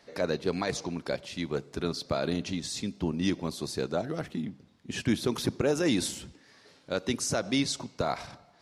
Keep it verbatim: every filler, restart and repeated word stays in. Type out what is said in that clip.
cada dia mais comunicativa, transparente, em sintonia com a sociedade. Eu acho que a instituição que se preza é isso. Ela tem que saber escutar.